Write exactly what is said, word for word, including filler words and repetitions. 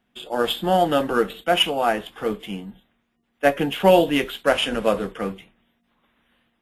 or a small number of specialized proteins that control the expression of other proteins.